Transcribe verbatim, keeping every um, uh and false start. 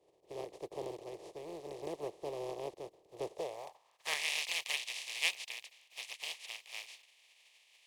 He likes the commonplace things, and he's never a follower of the, the fair, though he has no prejudices against it, as the fourth type has.